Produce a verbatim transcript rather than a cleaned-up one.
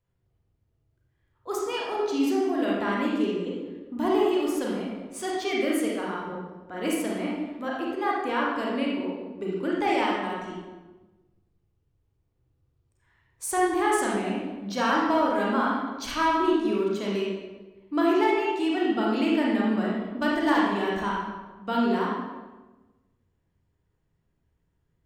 उसने उन चीजों को लौटाने के लिए भले ही उस समय सच्चे दिल से कहा हो, पर इस समय वह इतना त्याग करने को बिल्कुल तैयार न थी। संध्या समय जालपा और रमा छावनी की ओर चले। महिला ने केवल बंगले का नंबर बतला दिया था। बंगला